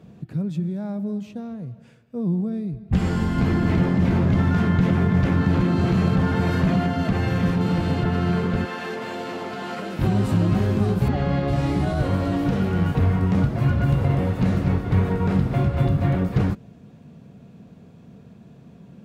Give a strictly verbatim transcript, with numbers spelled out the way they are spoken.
The colors of your eye will shy away.